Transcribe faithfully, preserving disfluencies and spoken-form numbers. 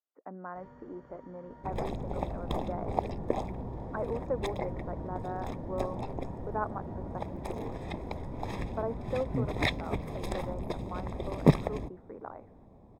and managed to eat it nearly every single meal of the day. I also wore things like leather and wool without much of a second thought, but I still thought of myself as living a mindful and cruelty-free life.